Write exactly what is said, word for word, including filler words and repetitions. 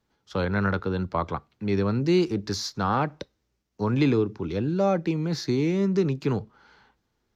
So என்ன நடக்குதுன்னு பார்க்கலாம். இது வந்து it is not only Liverpool, எல்லா டீமுமே சேர்ந்து நிற்கணும்.